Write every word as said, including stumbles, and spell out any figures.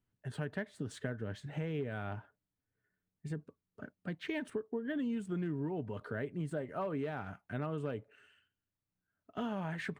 and so I texted the scheduler. I said, hey, uh, I said, by, by chance, we're, we're going to use the new rule book, right? And he's like, oh, yeah. And I was like, oh, I should